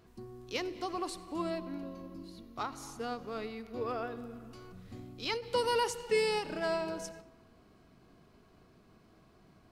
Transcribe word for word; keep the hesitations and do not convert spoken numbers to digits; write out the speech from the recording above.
Y en todos los pueblos pasaba igual, y en todas las tierras